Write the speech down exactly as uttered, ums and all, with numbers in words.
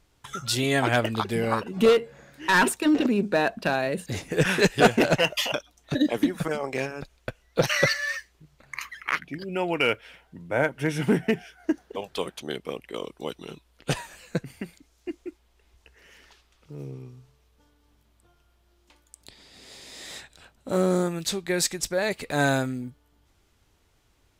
G M having to do it. Get ask him to be baptized. Have you found God? Do you know what a baptism is? Don't talk to me about God, white man. um, until Ghost gets back, um,